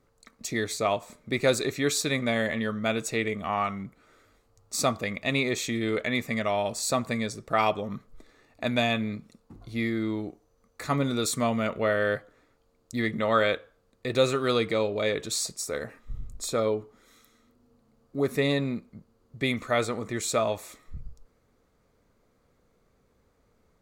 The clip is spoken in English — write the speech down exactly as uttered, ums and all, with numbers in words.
to yourself. Because if you're sitting there and you're meditating on something, any issue, anything at all, something is the problem, and then you come into this moment where you ignore it, it doesn't really go away. It just sits there. So within being present with yourself,